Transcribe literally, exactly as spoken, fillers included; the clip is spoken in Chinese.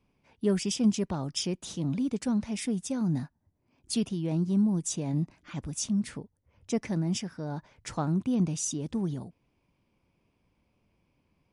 有时甚至保持挺立的状态睡觉呢？具体原因目前还不清楚，这可能是和床垫的斜度有关。